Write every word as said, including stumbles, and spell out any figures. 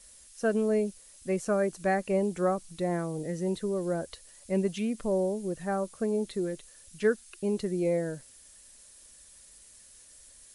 Suddenly, they saw its back end drop down as into a rut, and the G-pole, with Hal clinging to it, jerk into the air.